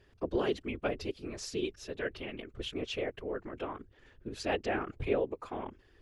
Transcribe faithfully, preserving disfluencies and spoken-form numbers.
"Oblige me by taking a seat," said D'Artagnan, pushing a chair toward Mordaunt, who sat down, pale but calm.